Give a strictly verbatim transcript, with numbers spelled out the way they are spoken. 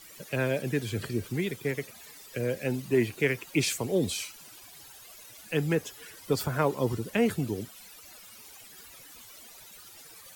Uh, en dit is een gereformeerde kerk. Uh, en deze kerk is van ons. En met dat verhaal over het eigendom